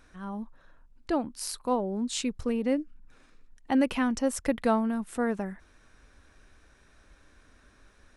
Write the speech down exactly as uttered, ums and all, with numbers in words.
"Now, don't scold," she pleaded, and the Countess could go no further.